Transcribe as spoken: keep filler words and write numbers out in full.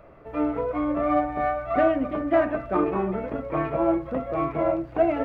Saying